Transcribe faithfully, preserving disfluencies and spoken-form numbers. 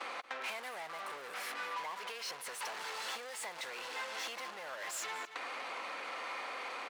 Panoramic roof, navigation system, keyless entry, heated mirrors.